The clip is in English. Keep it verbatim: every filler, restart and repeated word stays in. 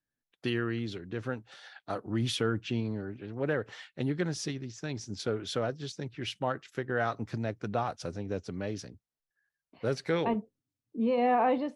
theories or different uh, researching or whatever, and you're going to see these things. And so, so I just think you're smart to figure out and connect the dots. I think that's amazing. That's cool. I, yeah, I just